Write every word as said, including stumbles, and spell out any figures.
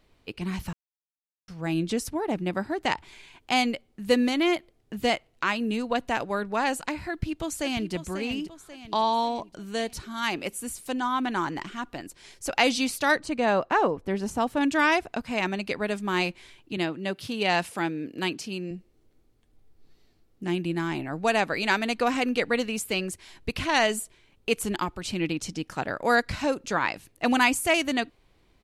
And I thought, strangest word. I've never heard that. And the minute that I knew what that word was, I heard people saying people debris saying, saying, all saying, the time. It's this phenomenon that happens. So as you start to go, oh, there's a cell phone drive. Okay, I'm going to get rid of my, you know, Nokia from nineteen ninety-nine or whatever. You know, I'm going to go ahead and get rid of these things because it's an opportunity to declutter. Or a coat drive. And when I say the no-